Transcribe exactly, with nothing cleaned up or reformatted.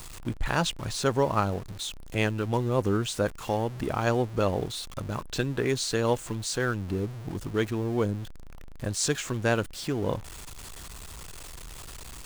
We passed by several islands, and among others that called the Isle of Bells, about ten days' sail from Serendib with a regular wind, and six from that of Kela.